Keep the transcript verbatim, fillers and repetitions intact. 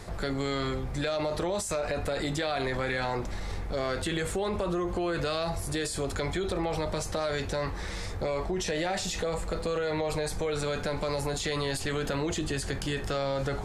Как бы для матроса это идеальный вариант. Телефон под рукой, да, здесь вот компьютер можно поставить, там куча ящичков, которые можно использовать там по назначению, если вы там учитесь, какие-то документы